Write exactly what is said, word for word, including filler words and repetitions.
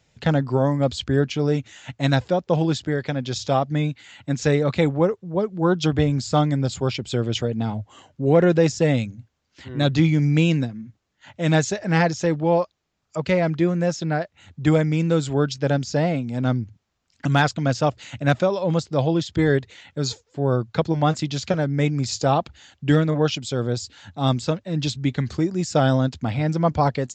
kind of growing up spiritually, and I felt the Holy Spirit kind of just stop me and say, okay, what what words are being sung in this worship service right now? What are they saying? Mm. Now, do you mean them? And I said, and I had to say, well, okay, I'm doing this, and I do I mean those words that I'm saying? And I'm I'm asking myself, and I felt almost the Holy Spirit, it was for a couple of months, he just kind of made me stop during the worship service um, some, and just be completely silent, my hands in my pockets,